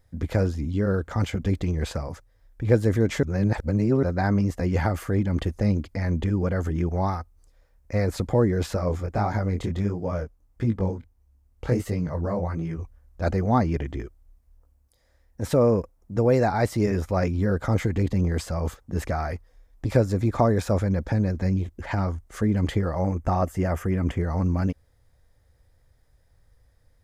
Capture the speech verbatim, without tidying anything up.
because you're contradicting yourself. Because if you're truly a believer, that means that you have freedom to think and do whatever you want and support yourself without having to do what people placing a role on you that they want you to do. And so the way that I see it is like you're contradicting yourself, this guy, because if you call yourself independent, then you have freedom to your own thoughts, you have freedom to your own money.